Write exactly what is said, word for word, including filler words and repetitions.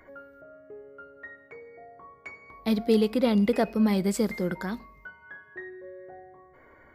അരിപ്പയിലേക്ക് രണ്ട് കപ്പ് മൈദ ചേർത്ത് കൊടുക്കാം.